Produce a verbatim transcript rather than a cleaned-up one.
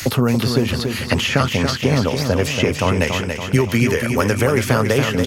altering decisions, and shocking scandals that have shaped our nation. You'll be there when the very foundations